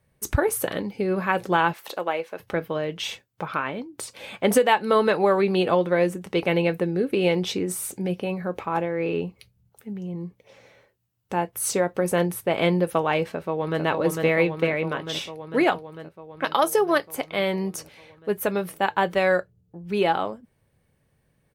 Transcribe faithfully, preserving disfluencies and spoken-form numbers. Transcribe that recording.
this person who had left a life of privilege behind. And so that moment where we meet Old Rose at the beginning of the movie and she's making her pottery, I mean, that represents the end of a life of a woman that was very, very much real. I also want to end with some of the other real